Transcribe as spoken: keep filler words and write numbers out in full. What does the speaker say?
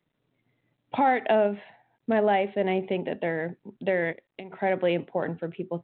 part of my life, and I think that they're they're incredibly important for people